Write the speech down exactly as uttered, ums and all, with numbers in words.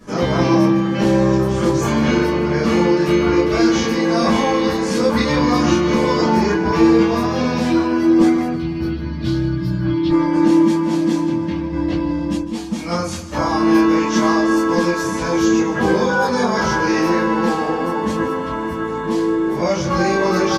Важливо лиш